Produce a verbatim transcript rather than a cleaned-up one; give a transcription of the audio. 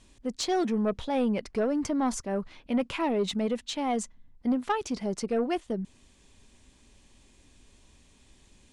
The children were playing at going to Moscow in a carriage made of chairs and invited her to go with them.